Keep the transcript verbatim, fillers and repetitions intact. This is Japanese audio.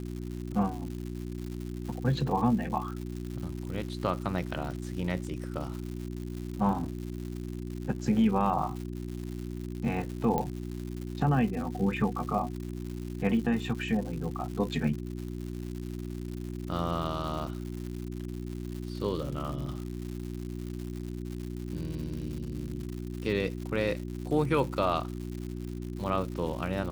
うん。これちょっとわかんないわ。うん、これちょっとわかんないから次のやついくか。うん。じゃあ次は、えー、っと、社内での高評価か、やりたい職種への移動か、どっちがいい？あー、そうだな。うーん。けど、これ、高評価もらうと、あれなの